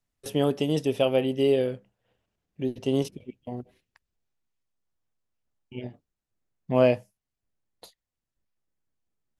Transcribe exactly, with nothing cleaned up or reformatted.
se met au tennis de faire valider euh, le tennis. Ouais. Ouais.